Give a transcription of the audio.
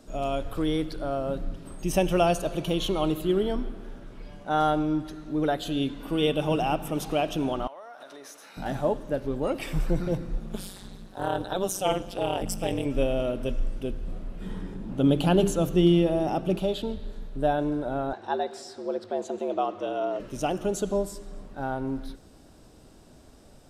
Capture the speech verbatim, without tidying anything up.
uh, create a decentralized application on Ethereum, and we will actually create a whole app from scratch in one hour. At least I hope that will work. And I will start uh, explaining the, the, the, the mechanics of the uh, application. Then uh, Alex will explain something about the design principles, and